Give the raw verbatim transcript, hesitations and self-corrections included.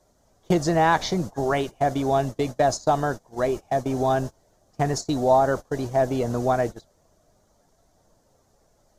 Kids in Action, great heavy one. Big Best Summer, great heavy one. Tennessee Water, pretty heavy. And the one I just